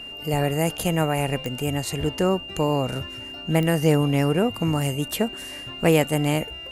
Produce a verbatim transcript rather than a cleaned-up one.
La verdad es que no vais a arrepentir en absoluto. Por menos de un euro, como os he dicho, vais a tener